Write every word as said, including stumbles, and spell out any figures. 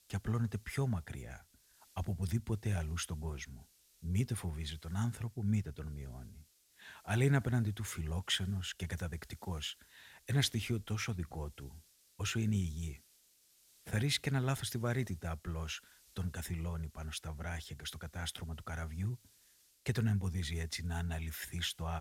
και απλώνεται πιο μακριά από οπουδήποτε αλλού στον κόσμο. Μήτε φοβίζει τον άνθρωπο, μήτε τον μειώνει. Αλλά είναι απέναντι του φιλόξενος και καταδεκτικός, ένα στοιχείο τόσο δικό του όσο είναι η γη. Θα ρίσκει ένα λάθος στη βαρύτητα απλώς τον καθυλώνει πάνω στα βράχια και στο κατάστρωμα του καραβιού και τον εμποδίζει έτσι να αναλυφθεί στο